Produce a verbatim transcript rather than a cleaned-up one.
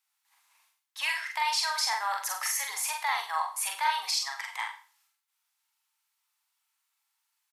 給付対象者の属する世帯の世帯主の方。